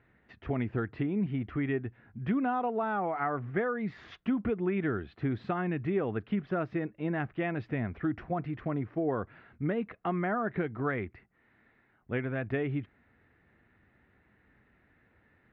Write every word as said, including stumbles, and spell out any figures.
twenty thirteen, he tweeted, "Do not allow our very stupid leaders to sign a deal that keeps us in, in Afghanistan through twenty twenty-four. Make America great." Later that day, he